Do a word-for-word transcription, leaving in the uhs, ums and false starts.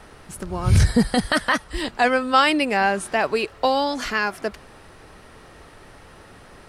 is the one. And reminding us that we all have the